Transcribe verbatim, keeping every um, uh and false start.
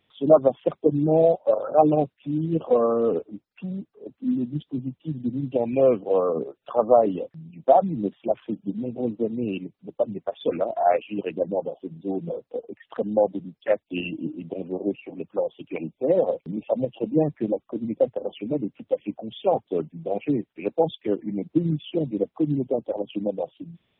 cela va certainement euh, ralentir euh, tout le dispositif de mise en œuvre euh, travail du P A M, mais cela fait de nombreuses années, le P A M n'est pas seul hein, à agir également dans cette zone euh, extrêmement délicate et, et, et dangereuse sur le plan sécuritaire, mais ça montre bien que la communauté internationale est tout à fait consciente du danger. Je pense qu'une démission de la communauté internationale dans cette